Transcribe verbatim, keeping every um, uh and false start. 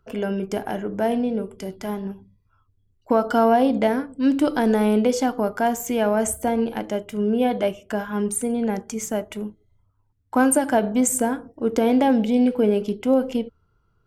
kilomita arobaini nukta tano. Kwa kawaida, mtu anaendesha kwa kasi ya wastani atatumia dakika hamsini na tisa tu. Kwanza kabisa, utaenda mjini kwenye kituo kipi